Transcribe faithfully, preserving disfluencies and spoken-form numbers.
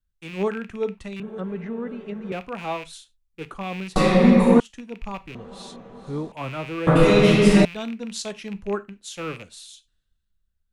In order to obtain a majority in the upper house, the Commons had recourse to the populace, who on other occasions had done them such important service.